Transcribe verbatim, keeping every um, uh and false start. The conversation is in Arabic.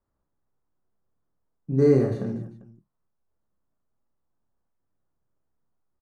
ليه؟ عشان